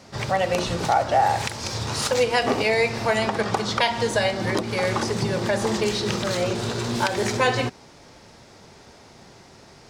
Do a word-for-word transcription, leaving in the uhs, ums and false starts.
renovation project. So we have Eric Horning from Hitchcock Design Group here to do a presentation tonight. Uh, this project